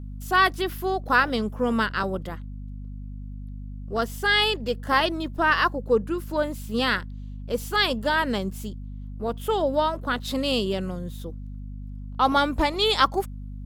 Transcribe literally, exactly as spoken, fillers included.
Sagyefo Kwame Nkrumah awoda. Wɔsan de kae nipa akokodurufo nsia a esan Ghana nti wɔtoo wɔn kwa kyenee no nso. Ɔmampani Akufo